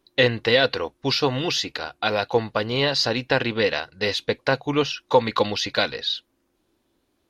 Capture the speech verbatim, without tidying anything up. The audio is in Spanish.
En teatro puso música a la Compañía Sarita Rivera de espectáculos cómico-musicales.